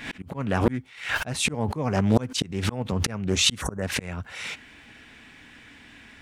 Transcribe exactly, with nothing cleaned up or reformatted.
du coin de la rue assure encore la moitié des ventes en termes de chiffre d'affaires.